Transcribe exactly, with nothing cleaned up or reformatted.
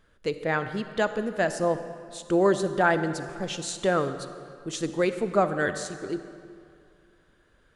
They found heaped up in the vessel stores of diamonds and precious stones, which the grateful governor had secretly